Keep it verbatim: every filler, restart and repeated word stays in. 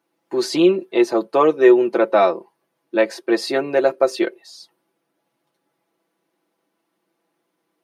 Poussin es autor de un tratado, "La expresión de las pasiones".